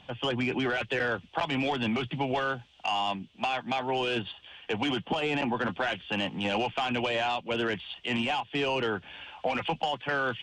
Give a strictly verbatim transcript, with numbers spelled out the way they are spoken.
I feel like we we were out there probably more than most people were. Um, my my rule is if we would play in it, we're going to practice in it. And, you know, we'll find a way out, whether it's in the outfield or on a football turf.